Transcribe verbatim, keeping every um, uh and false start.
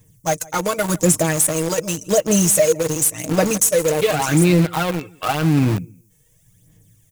Like, I wonder what this guy is saying. Let me let me say what he's saying. Let me say what I think. Yeah, I mean, I'm I'm